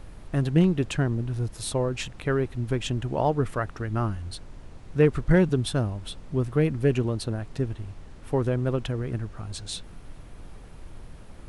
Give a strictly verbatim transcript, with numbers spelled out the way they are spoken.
and being determined that the sword should carry conviction to all refractory minds, they prepared themselves, with great vigilance and activity, for their military enterprises.